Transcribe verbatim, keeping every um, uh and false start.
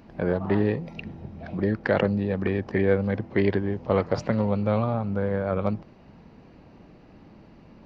அது அப்படியே அப்படியே கரைஞ்சி அப்படியே தெரியாத மாதிரி போயிடுது. பல கஷ்டங்கள் வந்தாலும் அந்த அதெல்லாம்